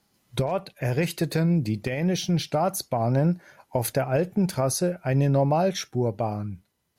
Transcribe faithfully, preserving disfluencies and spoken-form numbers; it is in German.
Dort errichteten die Dänischen Staatsbahnen auf der alten Trasse eine Normalspurbahn.